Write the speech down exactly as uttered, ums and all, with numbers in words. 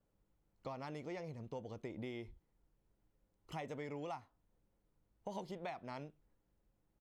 ก่อนหน้านี้ก็ยังเห็นทำตัวปกติดีใครจะไปรู้ล่ะเพราะเขาคิดแบบนั้น